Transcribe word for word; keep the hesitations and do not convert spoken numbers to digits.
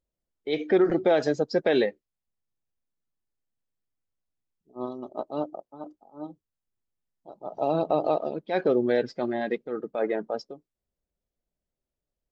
एक करोड़ रुपए आ जाए सबसे पहले। अ, अ, अ, अ, अ, अ, अ, अ, अ, अ, क्या करूंगा यार इसका मैं यार, एक करोड़ रुपए आ गया मेरे पास तो।